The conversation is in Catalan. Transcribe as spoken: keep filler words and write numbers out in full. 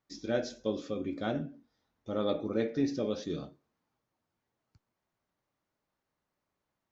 subministrats pel fabricant per a la correcta instal·lació.